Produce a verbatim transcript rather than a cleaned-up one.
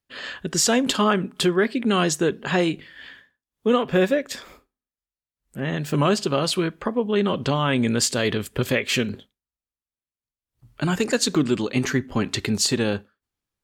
At the same time, to recognise that, hey, we're not perfect, and for most of us, we're probably not dying in the state of perfection. And I think that's a good little entry point to consider